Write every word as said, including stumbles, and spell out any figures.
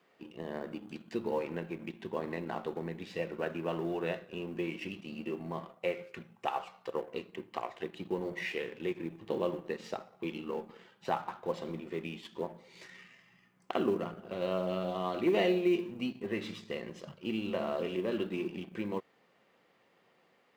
eh, di Bitcoin, che Bitcoin è nato come riserva di valore e invece Ethereum è tutt'altro, è tutt'altro, e chi conosce le criptovalute sa quello, sa a cosa mi riferisco. Allora, eh, livelli di resistenza. Il, il livello di il primo